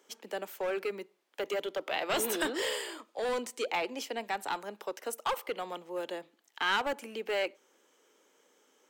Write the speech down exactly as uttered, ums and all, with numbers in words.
mit einer Folge, mit, bei der du dabei warst mhm. und die eigentlich für einen ganz anderen Podcast aufgenommen wurde. Aber die liebe